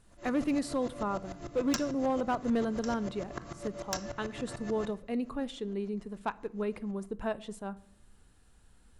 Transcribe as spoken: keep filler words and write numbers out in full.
"Everything is sold, father, but we don't know all about the mill and the land yet," said Tom, anxious to ward off any question leading to the fact that Wakem was the purchaser.